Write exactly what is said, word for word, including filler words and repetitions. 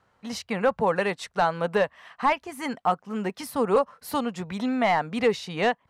İlişkin raporlar açıklanmadı. Herkesin aklındaki soru sonucu bilinmeyen bir aşıyı